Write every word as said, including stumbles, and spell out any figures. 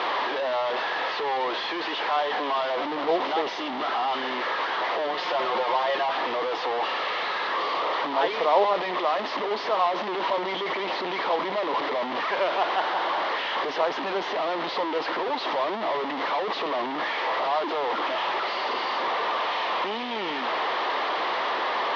äh, so Süßigkeiten mal nachsieben an Ostern oder Weihnachten oder so. Meine Frau hat den kleinsten Osterhasen in der Familie gekriegt und die kaut immer noch dran. Das heißt nicht, dass die anderen besonders groß waren, aber die kaut so lang. Also,